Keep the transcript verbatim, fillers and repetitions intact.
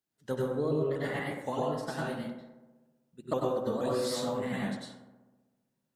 The world had fallen silent because the voice of hands